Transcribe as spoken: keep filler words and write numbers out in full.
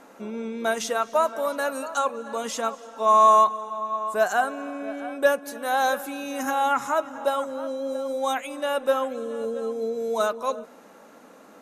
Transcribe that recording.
ثم شققنا الأرض شقا فأنبتنا فيها حبا وعنبا وقضبا